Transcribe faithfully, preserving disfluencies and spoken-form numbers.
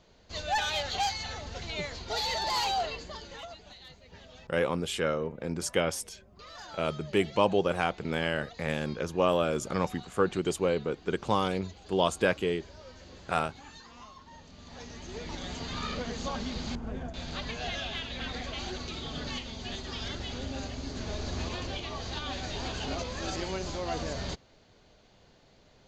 Right, on the show, and discussed uh, the big bubble that happened there, and as well as, I don't know if we referred to it this way, but the decline, the lost decade. Uh,